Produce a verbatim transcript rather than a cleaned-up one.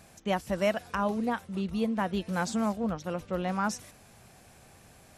de acceder a una vivienda digna. Son algunos de los problemas